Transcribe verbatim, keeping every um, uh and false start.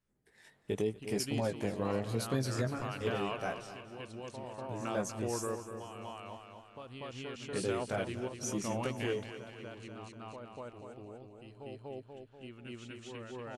It is que es como de terror, suspenso, se llama Hereditario. No las vis. Hereditario. Sí, siento que